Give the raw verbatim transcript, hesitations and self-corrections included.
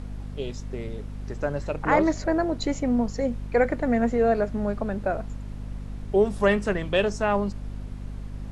este, que está en Star Plus. Ay, me suena muchísimo, sí. Creo que también ha sido de las muy comentadas. Un Friends a la inversa, un